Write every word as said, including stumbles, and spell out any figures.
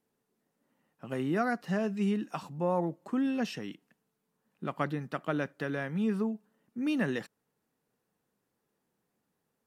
غيرت هذه الأخبار كل شيء. لقد انتقل التلاميذ من الاختبار